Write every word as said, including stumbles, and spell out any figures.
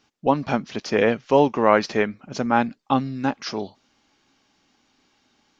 One pamphleteer vulgarized him as a man "unnatural".